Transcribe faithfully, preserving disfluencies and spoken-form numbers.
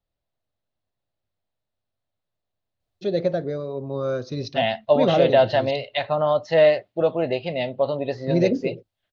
নিশ্চয়ই দেখে থাকবে সিরিজটা, হ্যাঁ খুবই ভালো অবশ্যই, এটা হচ্ছে কিন্তু আমি সিরিজটা। এখনো হচ্ছে পুরোপুরি দেখিনি, আমি প্রথম দুইটা তুমি সিজন দেখেছো? দেখছি।